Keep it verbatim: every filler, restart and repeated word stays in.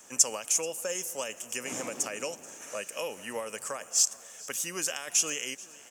intellectual faith, like giving him a title, like, oh, you are the Christ. But he was actually able